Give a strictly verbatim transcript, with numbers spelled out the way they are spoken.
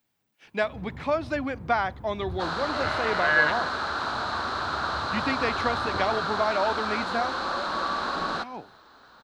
Now, because they went back on their word, what does that say about their heart? Do you think they trust that God will provide all their needs now?